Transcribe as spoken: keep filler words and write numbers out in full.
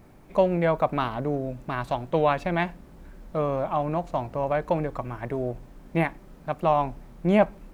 กรงเดียวกับหมาดูหมาสองตัวใช่ไหมเออเอานกสองตัวไว้กรงเดียวกับหมาดูเนี่ยรับรองเงียบ